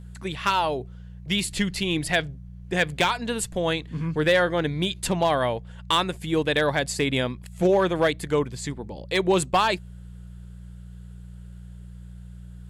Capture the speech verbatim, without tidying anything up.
how these two teams have have gotten to this point mm-hmm. where they are going to meet tomorrow on the field at Arrowhead Stadium for the right to go to the Super Bowl. It was by